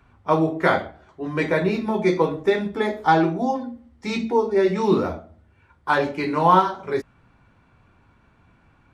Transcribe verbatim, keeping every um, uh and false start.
a buscar un mecanismo que contemple algún tipo de ayuda al que no ha recibido